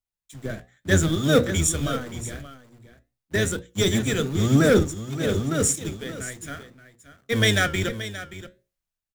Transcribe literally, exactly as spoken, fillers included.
you got. There's a little peace of mind you got. There's a yeah, you get a little, you get a little sleep at nighttime. It may not be the, may not be the.